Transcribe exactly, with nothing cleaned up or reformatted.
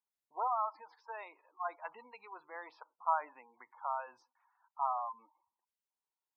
Well, I was going to say, like, I didn't think it was very surprising because, um,